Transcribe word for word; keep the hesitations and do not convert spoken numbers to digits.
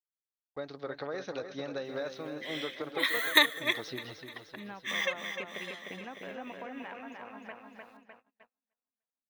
Encuentro, pero que vayas a la tienda y veas un, un doctor Pepper, imposible. No, pues, qué triste. No, pero a lo mejor en Amazon.